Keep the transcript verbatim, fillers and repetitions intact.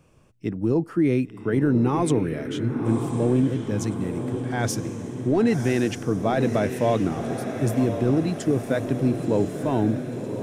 It will create greater nozzle reaction when flowing at designated capacity. One advantage provided by fog nozzles is the ability to effectively flow foam